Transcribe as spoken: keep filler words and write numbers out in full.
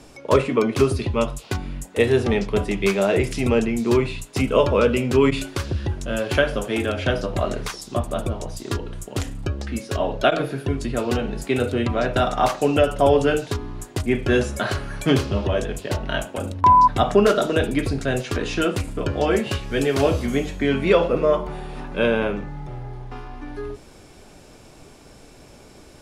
euch über mich lustig macht. Es ist mir im Prinzip egal. Ich ziehe mein Ding durch, zieht auch euer Ding durch. Äh, scheißt auf Hater, scheißt auf alles. Macht einfach, was ihr wollt, Freunde. Peace out. Danke für fünfzig Abonnenten. Es geht natürlich weiter. Ab hunderttausend gibt es... noch weit entfernt. Nein, Freunde. Ab hundert Abonnenten gibt es einen kleinen Special für euch. Wenn ihr wollt, Gewinnspiel, wie auch immer. Ähm,